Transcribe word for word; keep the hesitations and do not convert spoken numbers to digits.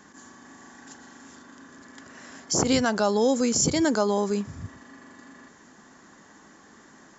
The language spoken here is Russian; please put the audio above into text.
сиреноголовый сиреноголовый